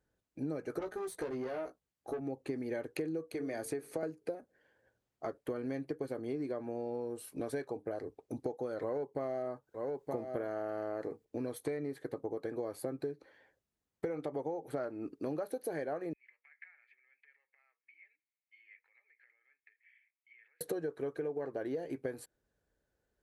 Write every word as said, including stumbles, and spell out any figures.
No, yo creo que buscaría como que mirar qué es lo que me hace falta actualmente, pues a mí, digamos, no sé, comprar un poco de ropa, Ropa. comprar unos tenis, que tampoco tengo bastantes, pero tampoco, o sea, n- no un gasto exagerado ni esto, yo creo que lo guardaría y pensaría